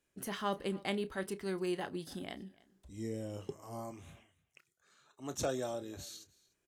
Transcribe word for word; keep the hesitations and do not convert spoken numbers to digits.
to help in any particular way that we can. Yeah, um, I'm gonna tell y'all this.